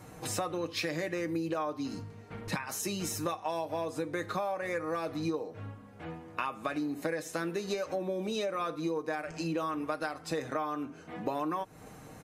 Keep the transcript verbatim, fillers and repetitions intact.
صد و چهل میلادی تأسیس و آغاز به کار رادیو. اولین فرستنده عمومی رادیو در ایران و در تهران با نام